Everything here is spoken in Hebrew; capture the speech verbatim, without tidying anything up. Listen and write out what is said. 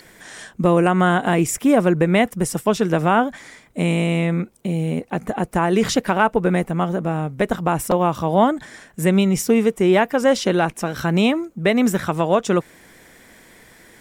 בעולם העסקי, אבל באמת, בסופו של דבר, התהליך שקרה פה באמת, אמרת, בטח בעשור האחרון, זה מין ניסוי וטעייה כזה של הצרכנים, בין אם זה חברות שלא